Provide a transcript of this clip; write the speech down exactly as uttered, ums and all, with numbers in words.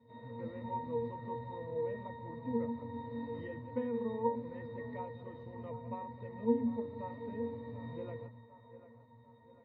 Debemos nosotros promover la cultura y el perro en este caso es una parte muy importante de la